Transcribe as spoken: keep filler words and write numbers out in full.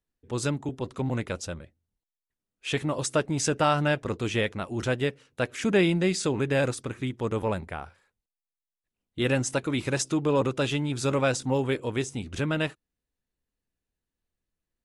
pozemků pod komunikacemi. Všechno ostatní se táhne, protože jak na úřadě, tak všude jinde jsou lidé rozprchlí po dovolenkách. Jeden z takových restů bylo dotažení vzorové smlouvy o věcných břemenech